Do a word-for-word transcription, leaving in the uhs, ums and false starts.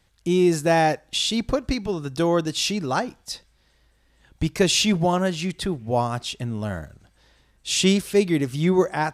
is that she put people at the door that she liked because she wanted you to watch and learn. She figured if you were at